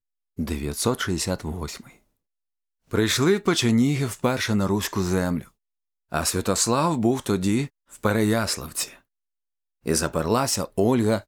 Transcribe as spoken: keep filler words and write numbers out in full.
дев'ятсот шістдесят восьмий. Прийшли печеніги вперше на руську землю, а Святослав був тоді в Переяславці. І заперлася Ольга